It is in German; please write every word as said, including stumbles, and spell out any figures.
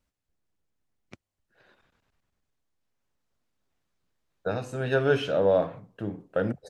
Da hast du mich erwischt, aber du, beim nächsten